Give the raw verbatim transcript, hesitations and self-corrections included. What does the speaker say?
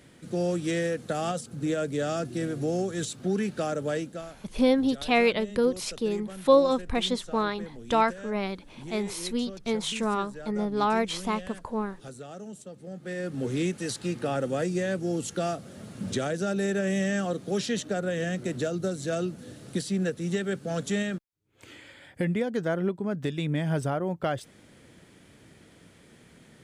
With him he carried a goat skin full of precious wine, dark red, and sweet and strong, and a large sack of corn. India के दारुल हुकूमत दिल्ली में हजारों काश्त